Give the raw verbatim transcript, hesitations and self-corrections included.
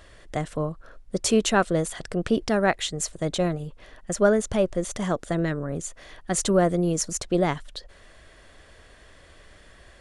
Therefore, the two travellers had complete directions for their journey, as well as papers to help their memories as to where the news was to be left.